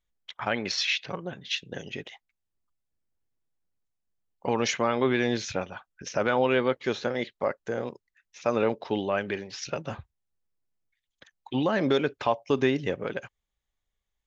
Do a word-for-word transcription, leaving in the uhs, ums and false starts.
Hangisi işte onların içinde önceliğin? Orange Mango birinci sırada. Mesela ben oraya bakıyorsam ilk baktığım sanırım Cool Lime birinci sırada. Cool Lime böyle tatlı değil ya böyle.